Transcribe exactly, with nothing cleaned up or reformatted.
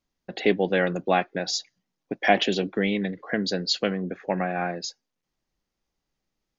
a table there in the blackness, with patches of green and crimson swimming before my eyes.